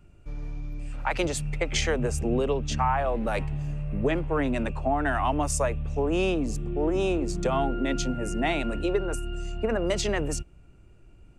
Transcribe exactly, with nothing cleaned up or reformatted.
I can just picture this little child like whimpering in the corner, almost like, please, please don't mention his name. Like even this, even the mention of this